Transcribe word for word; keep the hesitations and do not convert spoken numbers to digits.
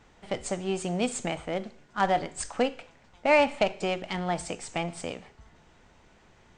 benefits of using this method are that it's quick, very effective and less expensive.